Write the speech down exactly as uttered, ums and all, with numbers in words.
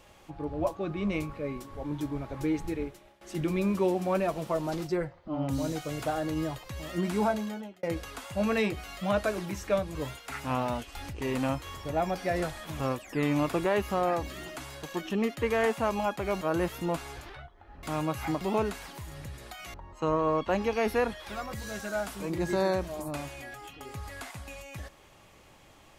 Pero kung wa ko din eh, kay wa mo jugo naka-base dire. Si Domingo mo na akong farm manager. Mm. Mo na pangitaan ninyo. Uh, imigyuhan ninyo na kay mo mo na muhatag og discount ko. Ah, okay no. Salamat kayo. Okay mo to guys, ha, opportunity guys sa mga taga Bales mo. Uh, mas mabuhol. So, thank you guys sir. Salamat po guys sir. Thank you sir. Uh,